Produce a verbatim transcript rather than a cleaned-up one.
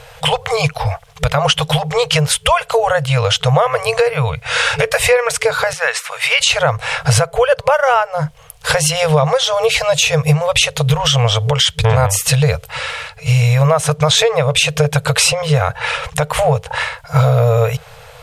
Клубнику. Потому что клубники столько уродило, что мама не горюй. Это фермерское хозяйство. Вечером заколят барана хозяева. Мы же у них и ночуем. И мы вообще-то дружим уже больше пятнадцати лет. И у нас отношения вообще-то это как семья. Так вот...